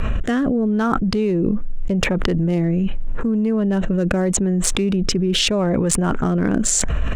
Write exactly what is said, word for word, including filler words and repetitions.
"That will not do," interrupted Mary, who knew enough of a guardsman's duty to be sure it was not onerous.